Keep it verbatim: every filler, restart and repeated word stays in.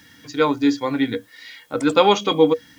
материал здесь в Unreal. А для того, чтобы